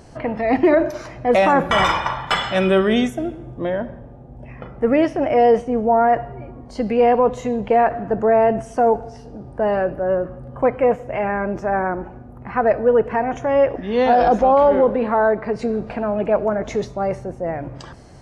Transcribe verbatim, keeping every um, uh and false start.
container. It's and, perfect. And the reason, Mayor? The reason is you want to be able to get the bread soaked the, the quickest and um, have it really penetrate. Yeah, a, a bowl so will be hard because you can only get one or two slices in.